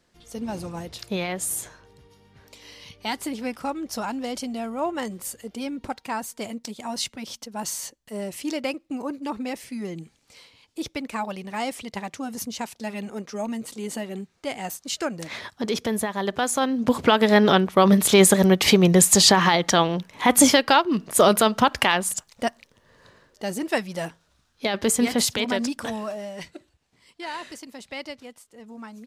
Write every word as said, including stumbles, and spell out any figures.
Sind wir soweit? Yes. Herzlich willkommen zur Anwältin der Romance, dem Podcast, der endlich ausspricht, was äh, viele denken und noch mehr fühlen. Ich bin Caroline Reif, Literaturwissenschaftlerin und Romance-Leserin der ersten Stunde. Und ich bin Sarah Lipperson, Buchbloggerin und Romance-Leserin mit feministischer Haltung. Herzlich willkommen zu unserem Podcast. Da, da sind wir wieder. Ja, ein bisschen jetzt, verspätet. Wo mein Mikro, äh, ja, ein bisschen verspätet jetzt, wo mein